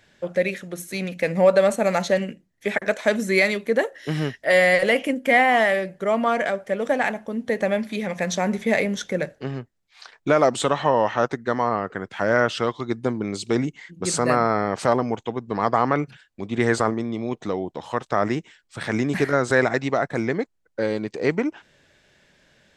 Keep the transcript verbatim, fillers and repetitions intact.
او تاريخ بالصيني، كان هو ده مثلا عشان في حاجات حفظ يعني وكده. مهم. آه لكن كجرامر او كلغة لا، انا كنت تمام فيها، ما كانش عندي فيها اي مشكلة. مهم. لا لا، بصراحة حياة الجامعة كانت حياة شيقة جدا بالنسبة لي، بس جدا. أنا فعلا مرتبط بميعاد عمل. مديري هيزعل مني موت لو اتأخرت عليه، فخليني كده زي العادي بقى أكلمك، آه، نتقابل.